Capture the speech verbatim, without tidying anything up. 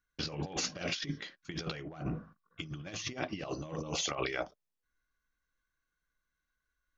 Des del Golf Pèrsic fins a Taiwan, Indonèsia i el nord d'Austràlia.